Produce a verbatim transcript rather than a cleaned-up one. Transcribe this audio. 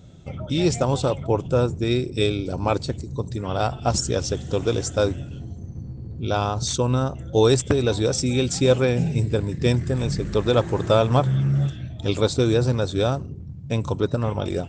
Y estamos a puertas de eh, la marcha que continuará hacia el sector del estadio. La zona oeste de la ciudad sigue el cierre intermitente en el sector de la Portada al Mar. El resto de vías en la ciudad en completa normalidad.